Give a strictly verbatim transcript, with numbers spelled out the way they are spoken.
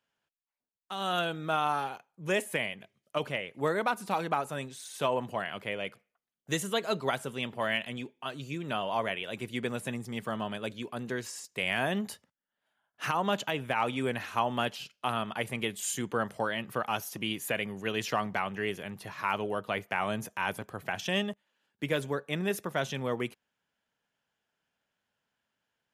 Um, uh, listen, okay, we're about to talk about something so important, okay? Like, this is, like, aggressively important, and you uh, you know already, like, if you've been listening to me for a moment, like, you understand how much I value and how much um, I think it's super important for us to be setting really strong boundaries and to have a work-life balance as a profession, because we're in this profession where we